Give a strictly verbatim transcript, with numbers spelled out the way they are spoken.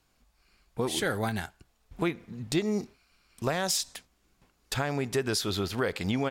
Well, sure, why not? Wait, didn't last time we did this was with Rick, and you went